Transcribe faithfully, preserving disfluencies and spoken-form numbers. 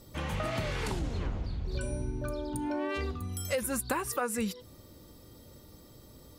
Es ist das, was ich